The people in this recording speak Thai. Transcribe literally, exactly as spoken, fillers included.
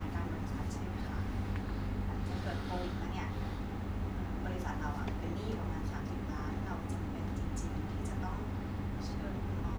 การบริษัทใช่ไหมคะจนเกิดโควิดแล้วเนี่ยบริษัทเราอ่ะเป็นหนี้ประมาณสามสิบล้านเราจำเป็นจริงๆที่จะต้องเชิญคุณหมอ